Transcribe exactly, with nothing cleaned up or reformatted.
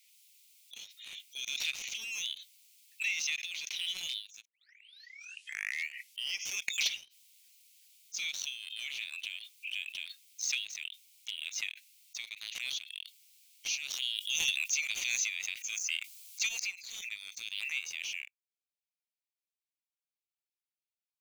我都快疯了，那些都是他脑子，一次不少。最后我忍着忍着，笑笑，道了歉，就跟他分手了。事后我冷静地分析了一下自己，究竟做没有做到那些事。